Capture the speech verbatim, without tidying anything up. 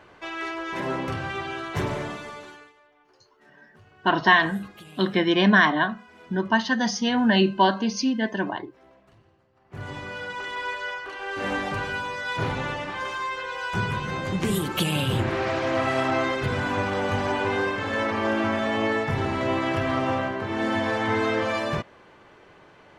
Per tant, el que direm ara no passa de ser una hipòtesi de treball.